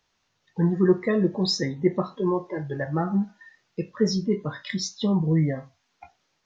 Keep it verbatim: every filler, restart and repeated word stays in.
Au niveau local, le conseil départemental de la Marne est présidé par Christian Bruyen.